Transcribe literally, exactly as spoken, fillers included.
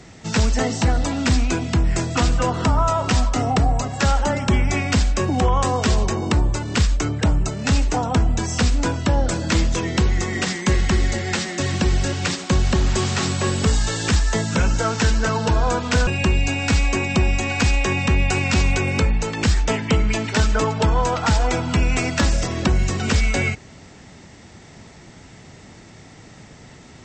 不再想你，装作毫不在意。哦，让你放心的离去。难道真的我们？你明明看到我爱你的心意。